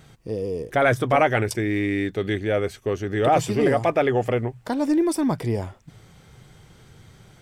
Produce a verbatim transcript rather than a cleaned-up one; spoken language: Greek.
Ε, Καλά, εσύ το παράκανες το δύο χιλιάδες είκοσι δύο. Α, σου έλεγα πάτα λίγο φρένο. Καλά, δεν ήμασταν μακριά.